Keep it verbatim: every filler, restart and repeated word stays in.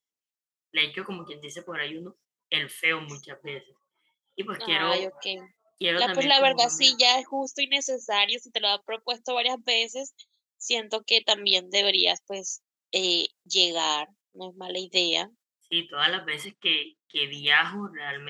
le echo como quien dice por ahí uno, el feo muchas veces. Y pues quiero... Ay, okay. quiero la, pues la verdad sí, ya es justo y necesario, si te lo he propuesto varias veces, siento que también deberías pues eh, llegar, no es mala idea. Sí, todas las veces que, que viajo realmente